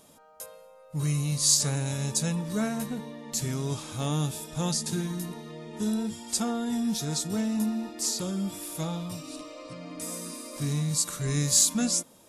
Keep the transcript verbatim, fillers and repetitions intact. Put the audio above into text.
We sat and read till half past two. The time just went so fast. This Christmas